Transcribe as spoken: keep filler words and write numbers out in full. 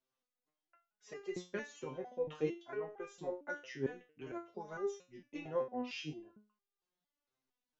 Cette espèce se rencontrait à l'emplacement actuel de la province du Henan en Chine.